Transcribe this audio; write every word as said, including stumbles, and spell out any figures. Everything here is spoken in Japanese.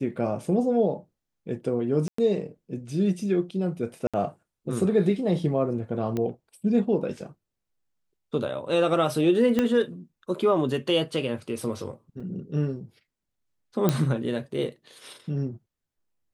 ていうか、そもそも、えっと、よじでじゅういちじ起きなんてやってたら、うんそれができない日もあるんだから、もう崩れ放題じゃん。そうだよ。え、だから、そう、よじねんじゅうじ起きはもう絶対やっちゃいけなくて、そもそも。うん、うん、そもそもありえなくて、うん。